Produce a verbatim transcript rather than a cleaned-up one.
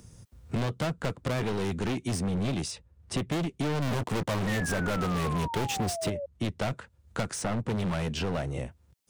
Но так как правила игры изменились, теперь и он мог выполнять загаданные внеточности и так, как сам понимает желание.